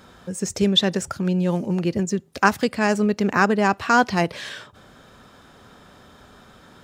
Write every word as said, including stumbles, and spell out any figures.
systemischer Diskriminierung umgeht. In Südafrika also mit dem Erbe der Apartheid.